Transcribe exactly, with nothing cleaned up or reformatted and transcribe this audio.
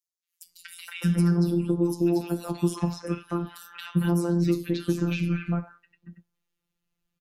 Geschmack.